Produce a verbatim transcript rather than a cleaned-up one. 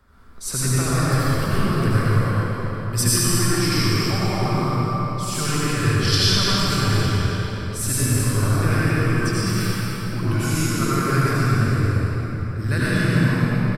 Ça n'est pas d'accord, mais c'est trouver des choses en commun sur lesquelles chacun s'engage, c'est-à-dire l'intérêt collectif au-dessus de l'intérêt individuel. L'alignement